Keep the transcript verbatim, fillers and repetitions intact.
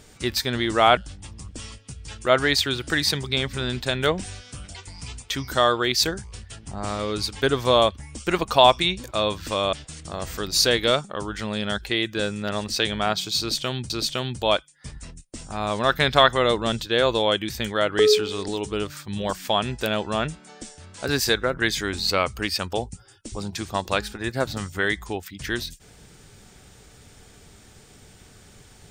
it's going to be Rod. Rod Racer is a pretty simple game for the Nintendo. Two-car racer. Uh, it was a bit of a bit of a copy of uh, uh, for the Sega, originally in arcade and then on the Sega Master System. System, but uh, we're not going to talk about Outrun today. Although I do think Rad Racer is a little bit of more fun than Outrun. As I said, Rad Racer is uh, pretty simple. It wasn't too complex, but it did have some very cool features.